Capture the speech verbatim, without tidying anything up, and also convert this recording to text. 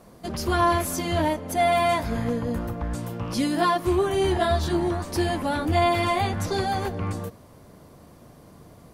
Toi sur la terre, Dieu a voulu un jour te voir naître.